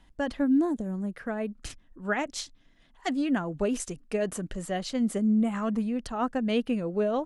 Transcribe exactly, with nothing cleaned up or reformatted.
But her mother only cried, "Wretch! Have you not wasted goods and possessions, and now do you talk of making a will?